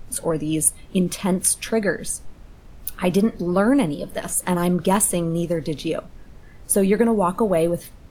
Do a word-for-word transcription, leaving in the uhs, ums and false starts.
or these intense triggers. I didn't learn any of this, and I'm guessing neither did you. So you're going to walk away with